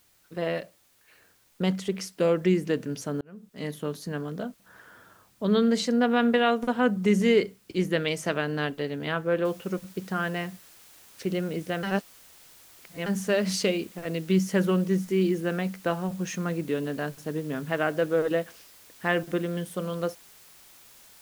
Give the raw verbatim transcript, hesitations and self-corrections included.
Ve Matrix dördü izledim sanırım en son sinemada. Onun dışında ben biraz daha dizi izlemeyi sevenlerdenim ya. Böyle oturup bir tane film izlemek. Evet. Nedense şey hani bir sezon diziyi izlemek daha hoşuma gidiyor nedense bilmiyorum. Herhalde böyle her bölümün sonunda